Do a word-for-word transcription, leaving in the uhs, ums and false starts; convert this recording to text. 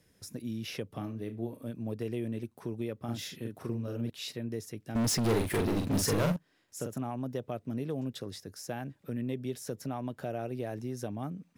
aslında iyi iş yapan ve bu modele yönelik kurgu yapan kurumların ve kişilerin desteklenmesi gerekiyor dedik mesela. Satın alma departmanıyla onu çalıştık. Sen önüne bir satın alma kararı geldiği zaman